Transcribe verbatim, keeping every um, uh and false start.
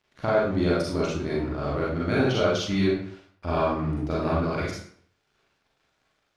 Möglichkeiten, wie ja zum Beispiel den äh, Revenue Manager als Spiel. Ähm, dann haben wir noch